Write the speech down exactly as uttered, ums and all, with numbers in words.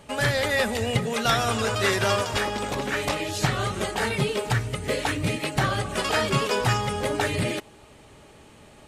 मैं हूँ गुलाम तेरा, मेरी शाम घड़ी, तेरी मेरी बात करी, मेरे